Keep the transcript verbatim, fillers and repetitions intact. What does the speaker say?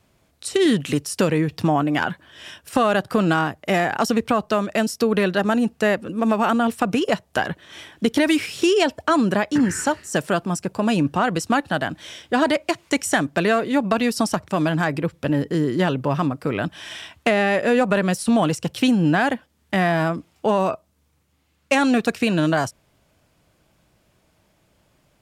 tydligt större utmaningar för att kunna, eh, alltså vi pratar om en stor del där man inte, man var analfabeter. Det kräver ju helt andra insatser för att man ska komma in på arbetsmarknaden. Jag hade ett exempel, jag jobbade ju som sagt med den här gruppen i, i Hjällbo och Hammarkullen. Eh, jag jobbade med somaliska kvinnor eh, och en utav kvinnorna där